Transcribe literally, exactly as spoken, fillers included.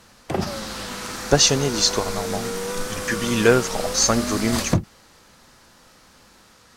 Passionné d'histoire normande, il publie l'œuvre en cinq volumes du